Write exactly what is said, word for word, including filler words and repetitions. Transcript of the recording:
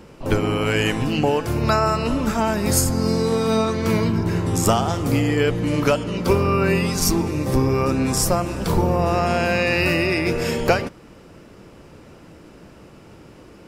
Đời một nắng hai sương, giá nghiệp gắn với ruộng vườn sắn khoai. Cánh